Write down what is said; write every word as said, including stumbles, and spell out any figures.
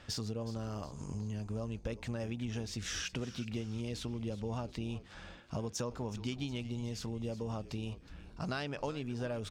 sú zrovna nejak veľmi pekné, vidíš, že si v štvrti, kde nie sú ľudia bohatí, alebo celkovo v dedine, kde nie sú ľudia bohatí. A najmä oni vyzerajú